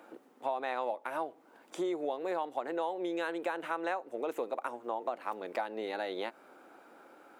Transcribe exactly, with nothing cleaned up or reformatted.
พ่อแม่เขาบอกอ้าวขี้หวงไม่ยอมผ่อนให้น้องมีงานมีการทำแล้วผมก็เลยสวนกับเอ้าน้องก็ทำเหมือนกันนี่อะไรอย่างเงี้ย